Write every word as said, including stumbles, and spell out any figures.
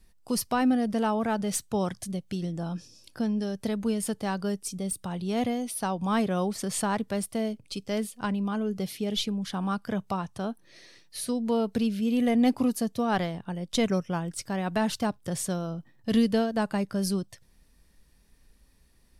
cu spaimele de la ora de sport, de pildă, când trebuie să te agăți de spaliere sau, mai rău, să sari peste, citez, animalul de fier și mușama crăpată, sub privirile necruțătoare ale celorlalți care abia așteaptă să râdă dacă ai căzut.